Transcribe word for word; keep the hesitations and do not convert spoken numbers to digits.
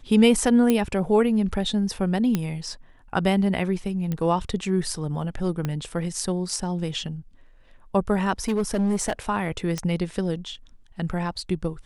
He may suddenly, after hoarding impressions for many years, abandon everything and go off to Jerusalem on a pilgrimage for his soul's salvation. Or perhaps he will suddenly set fire to his native village, and perhaps do both.